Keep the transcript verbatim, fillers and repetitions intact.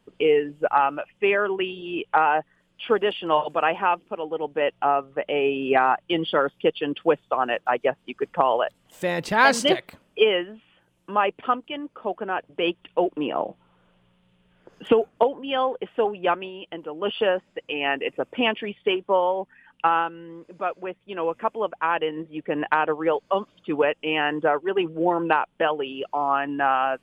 is um, fairly uh, traditional, but I have put a little bit of a uh, Inshar's Kitchen twist on it, I guess you could call it. Fantastic. And this is my pumpkin coconut baked oatmeal. So oatmeal is so yummy and delicious, and it's a pantry staple. Um, but with, you know, a couple of add-ins, you can add a real oomph to it and uh, really warm that belly on uh,